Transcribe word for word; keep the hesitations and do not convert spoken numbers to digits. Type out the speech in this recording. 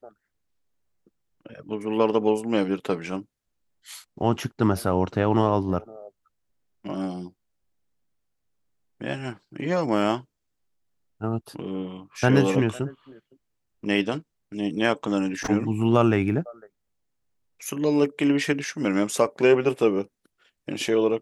çıkmamış. E, buzullarda bozulmayabilir tabii canım. O çıktı mesela ortaya, onu aldılar. Ha, yani iyi ama ya. Evet. Ee, Sen şey ne olarak düşünüyorsun neyden? Ne, ne hakkında ne bu düşünüyorum? buzullarla ilgili? Pusulayla ilgili bir şey düşünmüyorum. Hem saklayabilir tabii. Yani şey olarak